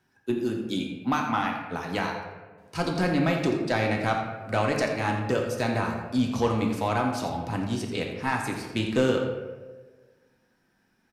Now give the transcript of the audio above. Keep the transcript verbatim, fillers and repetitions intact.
อื่นๆอีกมากมายหลายอย่างถ้าทุกท่านยังไม่จุใจนะครับเราได้จัดงาน The Standard Economic Forum สองพันยี่สิบเอ็ด ห้าสิบ สปีกเกอร์